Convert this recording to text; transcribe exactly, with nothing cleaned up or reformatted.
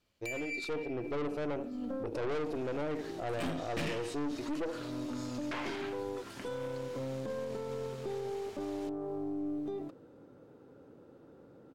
هل انت شايف ان الدولة فعلا بتطورت المناهج على على العصور الجديدة؟